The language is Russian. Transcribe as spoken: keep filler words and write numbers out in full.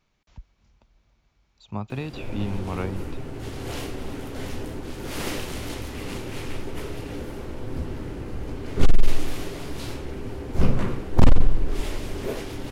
смотреть фильм рейд.